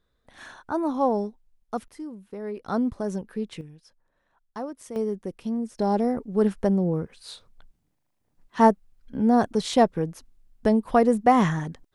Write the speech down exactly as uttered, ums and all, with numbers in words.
On the whole, of two very unpleasant creatures, I would say that the king's daughter would have been the worse, had not the shepherds been quite as bad.